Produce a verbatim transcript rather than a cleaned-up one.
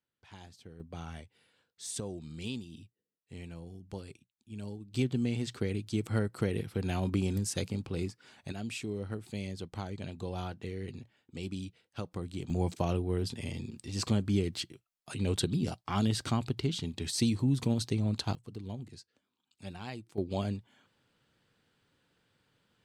passed her by so many, you know, but, you know, give the man his credit, give her credit for now being in second place. And I'm sure her fans are probably going to go out there and maybe help her get more followers. And it's just going to be, a, you know, to me, an honest competition to see who's going to stay on top for the longest. And I, for one,